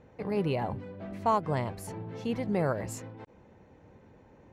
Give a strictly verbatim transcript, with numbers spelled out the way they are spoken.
radio, fog lamps, heated mirrors,